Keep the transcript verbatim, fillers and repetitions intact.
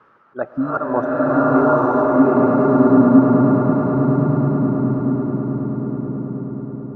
La chiesa mostra